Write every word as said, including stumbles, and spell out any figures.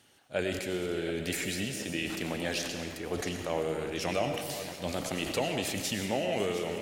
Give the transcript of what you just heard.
avec euh, des fusils. C'est des témoignages qui ont été recueillis par euh, les gendarmes dans un premier temps, mais effectivement, euh,